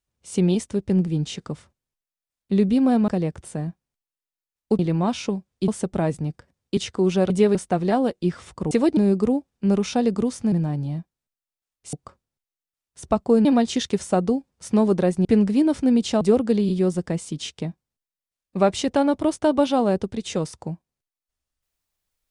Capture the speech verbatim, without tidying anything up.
Семейство пингвинчиков. Любимая моя коллекция. У Мили Машуился праздник. Ичка уже дева вставляла их в круг. Сегодняшнюю игру нарушали грустные минания. Спокойные мальчишки в саду снова дразнили пингвинов, намечал, дергали ее за косички. Вообще-то она просто обожала эту прическу.